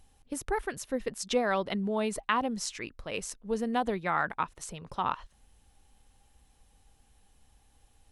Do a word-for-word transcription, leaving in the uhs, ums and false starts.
His preference for Fitzgerald and Moy's Adams Street place was another yard off the same cloth.